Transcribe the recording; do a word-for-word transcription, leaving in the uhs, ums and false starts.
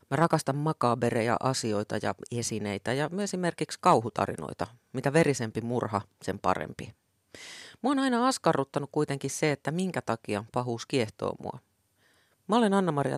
Mä rakastan makabereja asioita ja esineitä ja esimerkiksi kauhutarinoita. Mitä verisempi murha, sen parempi. Mua on aina askarruttanut kuitenkin se, että minkä takia pahuus kiehtoo mua. Mä olen Anna-Maria